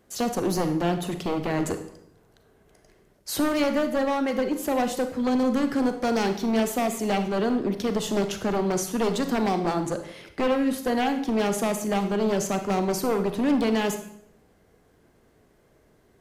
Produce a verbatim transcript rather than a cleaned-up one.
Srata üzerinden Türkiye'ye geldi. Suriye'de devam eden iç savaşta kullanıldığı kanıtlanan kimyasal silahların ülke dışına çıkarılma süreci tamamlandı. Görevi üstlenen kimyasal silahların yasaklanması örgütünün genel